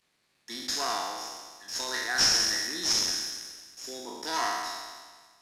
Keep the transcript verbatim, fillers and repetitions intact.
B twelve and folic acid and magnesium form a bond